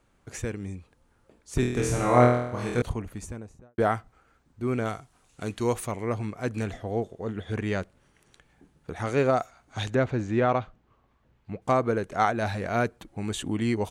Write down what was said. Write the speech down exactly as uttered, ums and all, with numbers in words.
أكثر من ست سنوات وهي تدخل في السنة السابعة دون أن توفر لهم أدنى الحقوق والحريات. في الحقيقة أهداف الزيارة مقابلة أعلى هيئات ومسؤولي